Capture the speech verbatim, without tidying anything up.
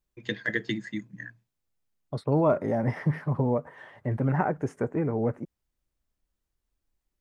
يمكن حاجة تيجي فيهم يعني. اصل هو يعني هو انت من حقك تستثقله، هو تقيل.